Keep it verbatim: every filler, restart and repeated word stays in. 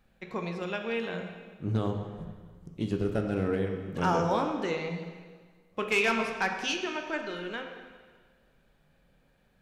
¿Te comizó la abuela? No. Y yo tratando de no reír. ¿A dónde? Porque digamos, aquí yo me acuerdo de una